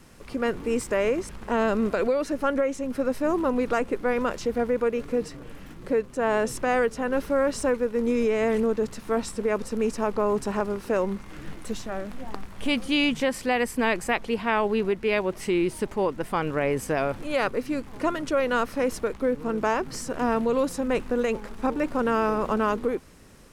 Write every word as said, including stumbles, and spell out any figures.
Document these days, um, but we're also fundraising for the film, and we'd like it very much if everybody could could uh, spare a tenner for us over the new year in order to, for us to be able to meet our goal to have a film to show. Yeah. Could you just let us know exactly how we would be able to support the fundraiser? Yeah, if you come and join our Facebook group on Babs, um, we'll also make the link public on our on our group